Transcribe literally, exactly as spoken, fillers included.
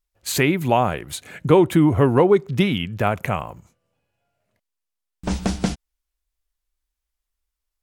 Save lives. Go to heroic deed dot com.